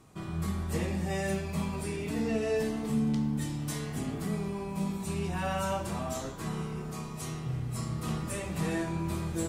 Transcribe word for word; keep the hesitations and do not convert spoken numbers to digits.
In Him we live, in whom we have our being. In Him the